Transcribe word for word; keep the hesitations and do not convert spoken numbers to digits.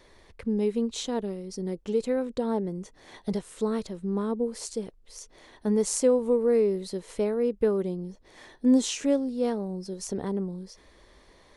moving shadows and a glitter of diamond and a flight of marble steps and the silver roofs of fairy buildings and the shrill yells of some animals.